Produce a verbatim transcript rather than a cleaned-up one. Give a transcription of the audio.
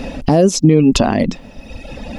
as noontide.